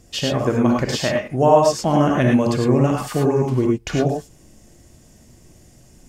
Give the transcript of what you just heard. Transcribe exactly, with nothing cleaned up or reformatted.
share of the market share, whilst Honor and Motorola followed with twelve